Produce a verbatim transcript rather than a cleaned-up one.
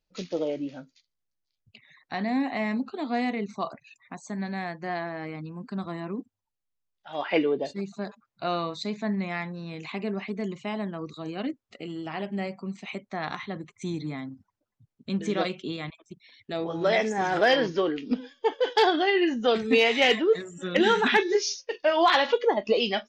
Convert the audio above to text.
ممكن تغيّريها؟ أنا آآ ممكن أغيّر الفقر، حاسة إن أنا ده يعني ممكن أغيّره. آه، حلو ده. شايفة آه، شايفة إن يعني الحاجة الوحيدة اللي فعلًا لو اتغيّرت العالم ده هيكون في حتّة أحلى بكتير يعني. أنتِ بالضبط. رأيِك إيه؟ يعني أنتِ لو والله نفس أنا هاغيّر الخطاب. الظلم. هاغيّر الظلم، يعني هادوس اللي هو ما الظلم. حدّش. وعلى فكرة هتلاقي